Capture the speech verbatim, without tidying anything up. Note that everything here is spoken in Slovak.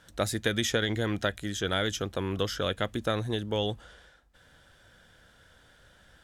Asi Teddy Sheringham taký, že najväčší, on tam došiel, aj kapitán hneď bol.